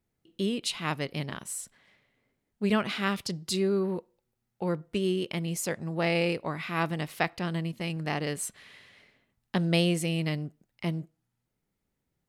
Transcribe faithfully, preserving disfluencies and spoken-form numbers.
each have it in us. We don't have to do or be any certain way or have an effect on anything that is amazing and and